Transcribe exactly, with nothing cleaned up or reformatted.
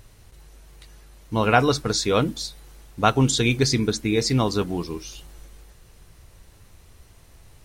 Malgrat les pressions, va aconseguir que s'investiguessin els abusos.